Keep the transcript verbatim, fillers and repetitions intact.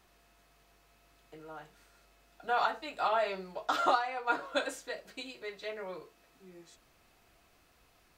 in life. No, I think I am I am my worst pet peeve in general. Yes.